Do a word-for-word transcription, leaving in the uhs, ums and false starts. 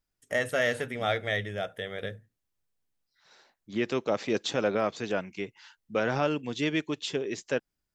ऐसा ऐसे दिमाग में आइडियाज आते हैं मेरे। ये तो काफी अच्छा लगा आपसे जान के। बहरहाल मुझे भी कुछ इस